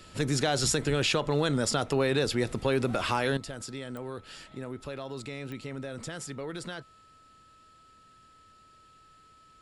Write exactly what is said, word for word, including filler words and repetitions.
I think these guys just think they're going to show up and win, and that's not the way it is. We have to play with a higher intensity. I know we're, you know, we played all those games. We came with that intensity, but we're just not.